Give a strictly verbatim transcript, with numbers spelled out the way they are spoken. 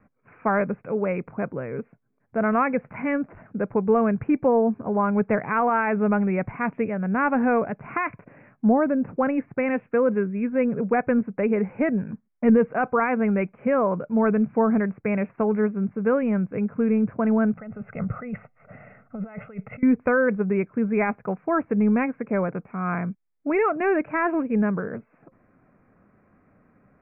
farthest away pueblos. Then on August tenth, the Puebloan people, along with their allies among the Apache and the Navajo, attacked more than twenty Spanish villages using weapons that they had hidden. In this uprising, they killed more than four hundred Spanish soldiers and civilians, including twenty-one Franciscan priests. It was actually two-thirds of the ecclesiastical force in New Mexico at the time. We don't know the casualty numbers.